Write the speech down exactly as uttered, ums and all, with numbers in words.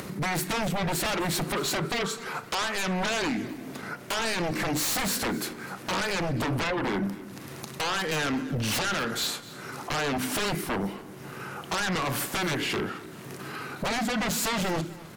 these things we decided. We said first, I am ready. I am consistent. I am devoted. I am generous. I am faithful. I am a finisher. These are decisions